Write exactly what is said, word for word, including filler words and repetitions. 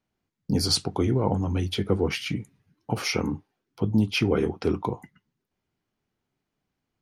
"Nie zaspokoiła ona mej ciekawości, owszem, podnieciła ją tylko."